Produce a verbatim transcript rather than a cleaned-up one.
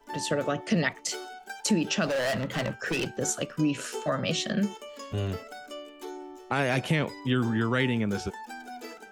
to sort of like connect to each other and kind of create this like reef formation. Mm. I, I can't. Your your writing in this